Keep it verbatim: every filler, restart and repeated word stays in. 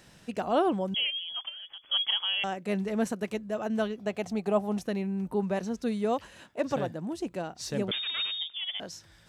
I que, hola del món. Que hem estat aquest, davant d'aquests micròfons tenint converses, tu i jo, hem parlat sí. de música. Sempre. I avui...